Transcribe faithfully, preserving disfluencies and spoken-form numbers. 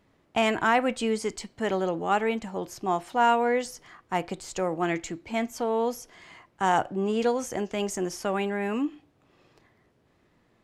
And I would use it to put a little water in to hold small flowers. I could store one or two pencils, uh, needles and things in the sewing room.